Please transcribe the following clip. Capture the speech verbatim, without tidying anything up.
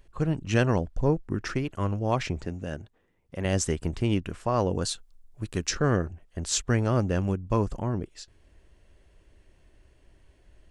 Couldn't General Pope retreat on Washington then, and as they continued to follow us, we could turn and spring on them with both armies?